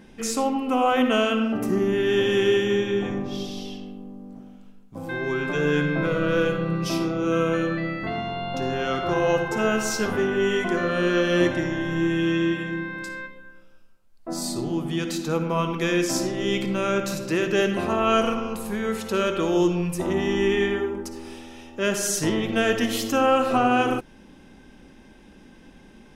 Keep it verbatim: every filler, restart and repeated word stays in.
um deinen Tisch. Wohl dem Menschen, der Gottes Wege geht. So wird der Mann gesegnet, der den Herrn fürchtet und ehrt. Es segne dich der Herr,